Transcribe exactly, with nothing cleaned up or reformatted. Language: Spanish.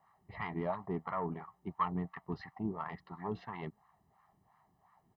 Genialidad de Braulio, igualmente positiva, estudiosa y empática.